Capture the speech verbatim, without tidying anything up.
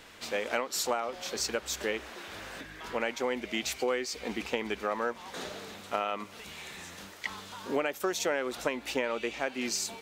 Okay, I don't slouch, I sit up straight. When I joined the Beach Boys and became the drummer, um, when I first joined I was playing piano. They had these